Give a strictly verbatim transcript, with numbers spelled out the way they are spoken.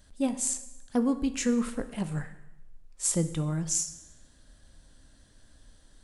"Yes, I will be true forever," said Doris.